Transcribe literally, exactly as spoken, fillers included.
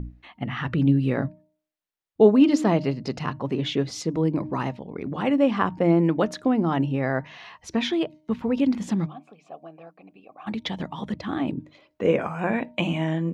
and a Happy New Year. Well, we decided to tackle the issue of sibling rivalry. Why do they happen? What's going on here? Especially before we get into the summer months, Lisa, when they're going to be around each other all the time. They are, and